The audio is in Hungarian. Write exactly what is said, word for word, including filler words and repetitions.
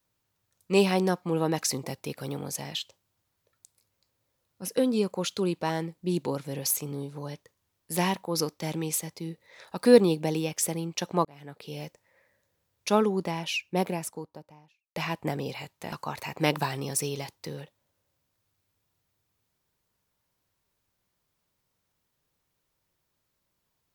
Néhány nap múlva megszüntették a nyomozást. Az öngyilkos tulipán bíborvörös színű volt, zárkózott természetű, a környékbeliek szerint csak magának élt. Csalódás, megrázkódtatás, tehát nem érhette, akart hát megválni az élettől.